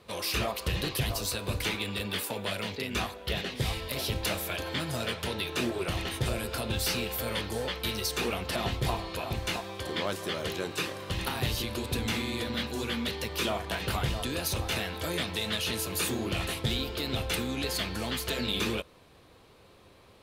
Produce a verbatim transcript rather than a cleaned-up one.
og slakte. Du trenger ikke å se bak ryggen din, du får bare rundt i nakken. Er ikke tøffel, men hører på de ordene. Hører hva du sier for å gå i de sporene til han pappa. Du må alltid være gentleman. Jeg er ikke god til mye, men ordet mitt er klart jeg kan. Du er så pen, øynene dine skinner som sola, like naturlig som blomsteren i jorda.